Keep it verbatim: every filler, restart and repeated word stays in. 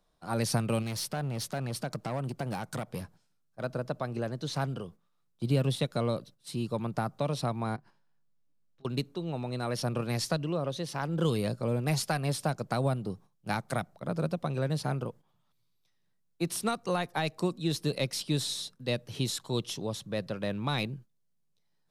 Alessandro Nesta, Nesta, Nesta ketahuan kita nggak akrab ya. Karena ternyata panggilannya itu Sandro. Jadi harusnya kalau si komentator sama pundit tuh ngomongin Alessandro Nesta dulu harusnya Sandro ya. Kalau Nesta, Nesta ketahuan tuh nggak akrab. Karena ternyata panggilannya Sandro. It's not like I could use the excuse that his coach was better than mine.